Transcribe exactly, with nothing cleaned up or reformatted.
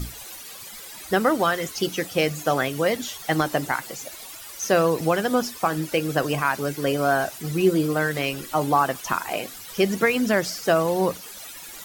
Number one is teach your kids the language and let them practice it. So one of the most fun things that we had was Layla really learning a lot of Thai. Kids' brains are so